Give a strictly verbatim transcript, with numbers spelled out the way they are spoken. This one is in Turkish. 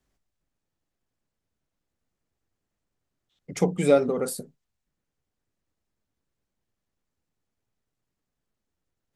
Çok güzeldi orası.